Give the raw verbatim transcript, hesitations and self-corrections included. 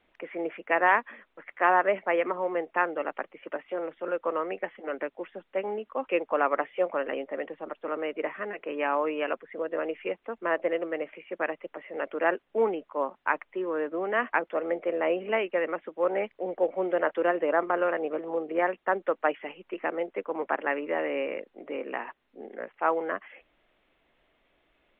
que significará pues que cada vez vayamos aumentando la participación no solo económica, sino en recursos técnicos que en colaboración con el Ayuntamiento de San Bartolomé de Tirajana, que ya hoy ya lo pusimos de manifiesto, van a tener un beneficio para este espacio natural único, activo de dunas, actualmente en la isla y que además supone un conjunto natural de gran valor a nivel mundial, tanto paisajísticamente como para la vida de, de la fauna